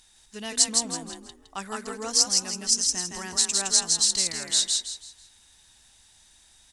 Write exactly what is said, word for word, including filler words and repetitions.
The next moment, I heard the rustling of Missus Van Brandt's dress on the stairs.